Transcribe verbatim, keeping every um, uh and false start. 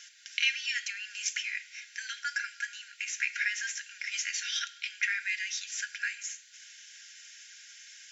Every year during this period, the local company will expect prices to increase as hot and dry weather hits supplies.